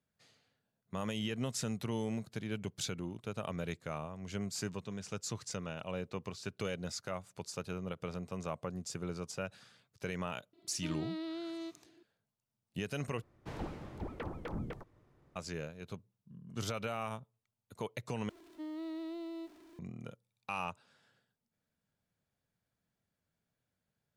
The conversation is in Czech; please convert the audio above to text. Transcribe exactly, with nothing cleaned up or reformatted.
Máme jedno centrum, který jde dopředu, to je ta Amerika. Můžeme si o tom myslet, co chceme, ale je to prostě, to je dneska v podstatě ten reprezentant západní civilizace, který má sílu. Je ten pro Azie, je to řada jako ekonomik a